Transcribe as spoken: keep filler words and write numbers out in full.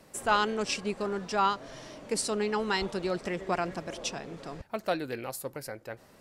Quest'anno ci dicono già che sono in aumento di oltre il quaranta per cento. Al taglio del nastro presente